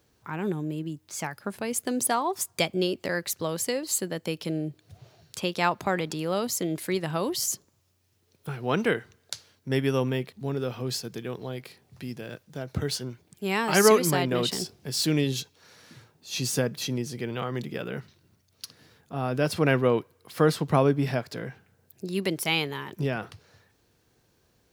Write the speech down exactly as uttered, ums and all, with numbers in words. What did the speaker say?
I don't know, maybe sacrifice themselves, detonate their explosives so that they can take out part of Delos and free the hosts? I wonder. Maybe they'll make one of the hosts that they don't like be that, that person. Yeah, I wrote in my notes mission. As soon as she said she needs to get an army together. Uh, that's when I wrote, first will probably be Hector. You've been saying that. Yeah.